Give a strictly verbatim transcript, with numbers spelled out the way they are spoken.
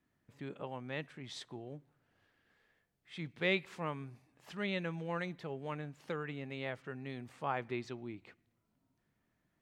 through elementary school. She baked from three in the morning till one thirty in the afternoon, five days a week.